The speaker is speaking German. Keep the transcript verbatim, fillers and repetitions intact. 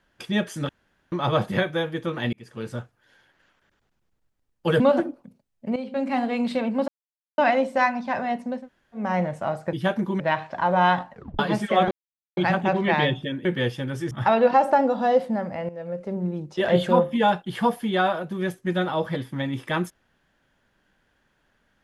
Knirpsen, aber der, der wird dann einiges größer. Ich Oder muss, nee, ich bin kein Regenschirm. Ich muss auch ehrlich sagen, ich habe mir jetzt ein bisschen meines ich hatte ein Gummi, ausgedacht, aber du ist in hast ja Ordnung, noch ich ein hatte paar Fragen. Gummibärchen, Gummibärchen, das ist. Aber du hast dann geholfen am Ende mit dem Lied. Ja, ich hoffe Also, ja, ich hoffe ja, du wirst mir dann auch helfen, wenn ich ganz